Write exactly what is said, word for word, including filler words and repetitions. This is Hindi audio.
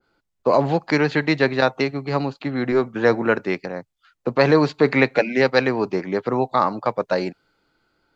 तो अब वो क्यूरियोसिटी जग जाती है क्योंकि हम उसकी वीडियो रेगुलर देख रहे हैं। तो पहले उस पे क्लिक कर लिया, पहले वो देख लिया, फिर वो काम का पता ही नहीं।